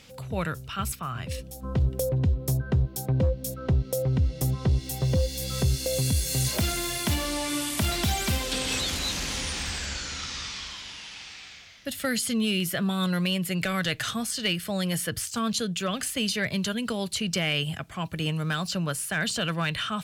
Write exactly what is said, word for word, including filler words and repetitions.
quarter past five. But first in news, a man remains in Garda custody following a substantial drug seizure in Donegal today. A property in Ramelton was searched at around half